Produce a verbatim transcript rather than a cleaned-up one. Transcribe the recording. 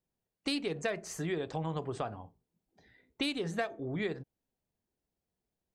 低点在十月的通通都不算哦，低点是在五月的。